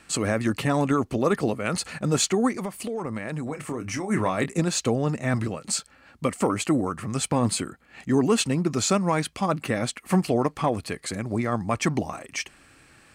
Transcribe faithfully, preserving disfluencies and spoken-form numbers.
So have your calendar of political events and the story of a Florida man who went for a joyride in a stolen ambulance. But first, a word from the sponsor. You're listening to the Sunrise Podcast from Florida Politics, and we are much obliged.